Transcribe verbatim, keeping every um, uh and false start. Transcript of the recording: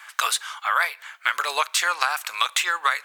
Goes, all right, remember to look to your left and look to your right.